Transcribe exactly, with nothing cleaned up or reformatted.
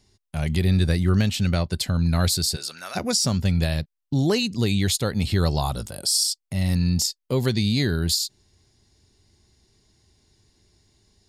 uh, get into that. You were mentioning about the term narcissism. Now, that was something that lately you're starting to hear a lot of this. And over the years,